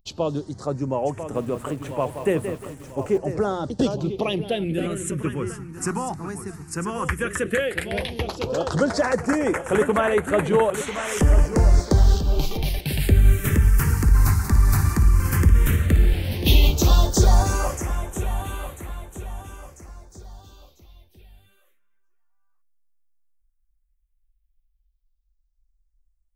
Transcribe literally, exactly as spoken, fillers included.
Je parle de Hit Radio Maroc, Hit Radio Afrique, je parle T F. Ok, en plein pic du prime time de l'instant de voice. C'est bon? Oui, c'est bon. C'est bon, tu fais accepter. قبل تعدي خليكم على Hit Radio.